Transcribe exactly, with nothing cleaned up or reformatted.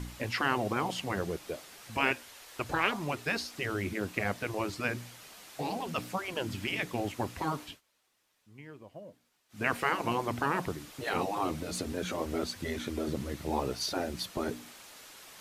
and traveled elsewhere with them. But the problem with this theory here, Captain, was that all of the Freeman's vehicles were parked near the home. They're found on the property. Yeah, a lot of this initial investigation doesn't make a lot of sense, but